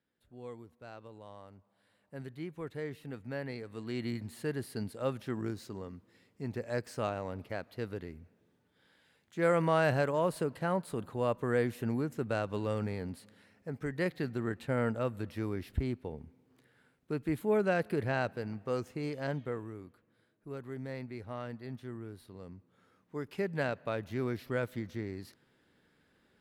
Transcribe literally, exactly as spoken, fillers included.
war with Babylon and the deportation of many of the leading citizens of Jerusalem into exile and captivity. Jeremiah had also counseled cooperation with the Babylonians and predicted the return of the Jewish people. But before that could happen, both he and Baruch, who had remained behind in Jerusalem, were kidnapped by Jewish refugees